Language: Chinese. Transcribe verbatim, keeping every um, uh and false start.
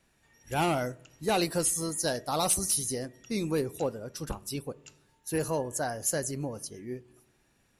然而，亚历克斯在达拉斯期间并未获得出场机会，最后在赛季末解约。